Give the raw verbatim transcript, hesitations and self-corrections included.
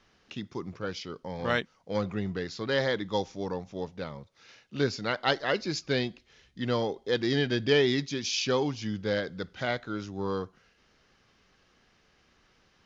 keep putting pressure on right. on Green Bay. So they had to go for it on fourth downs. Listen, I, I, I just think, you know, at the end of the day, it just shows you that the Packers were